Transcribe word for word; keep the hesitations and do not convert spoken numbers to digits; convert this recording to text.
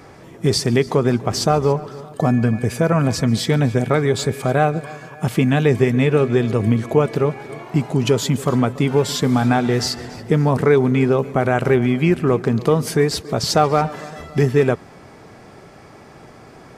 Es el eco del pasado cuando empezaron las emisiones de Radio Sefarad a finales de enero del dos mil cuatro y cuyos informativos semanales hemos reunido para revivir lo que entonces pasaba desde la